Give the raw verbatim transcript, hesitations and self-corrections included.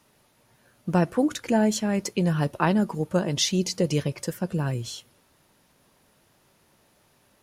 Bei Punktgleichheit innerhalb einer Gruppe entschied der direkte Vergleich.